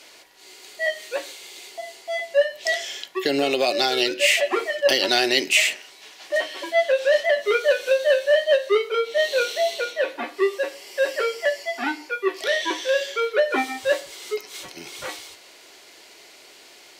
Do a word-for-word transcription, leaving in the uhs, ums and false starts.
Going around about nine inch, eight or nine inch.